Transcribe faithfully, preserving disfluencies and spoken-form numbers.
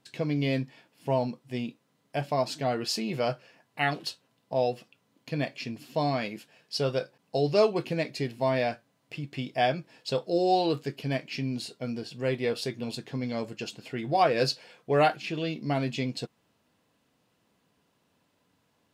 coming in from the FrSky receiver out of connection five, so that although we're connected via P P M, so all of the connections and the radio signals are coming over just the three wires, we're actually managing to